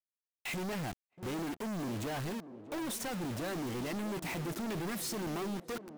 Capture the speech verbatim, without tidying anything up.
حينها بين الأم الجاهل والأستاذ الجامعي، لأنهم يتحدثون بنفس المنطق